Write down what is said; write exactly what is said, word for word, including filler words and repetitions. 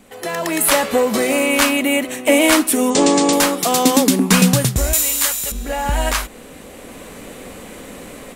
Now we separated in two. Oh, when we was burning up the block.